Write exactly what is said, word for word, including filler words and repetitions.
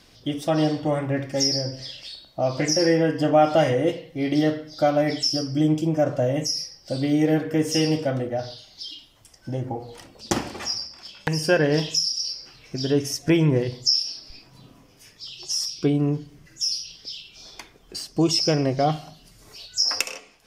Ibsen M two hundred का error. Printer error जब आता है, एडीएफ का लाइट जब ब्लिंकिंग करता है तब एरर कैसे निकालेगा। देखो सेंसर है, इधर एक स्प्रिंग है, स्प्रिंग पुश करने का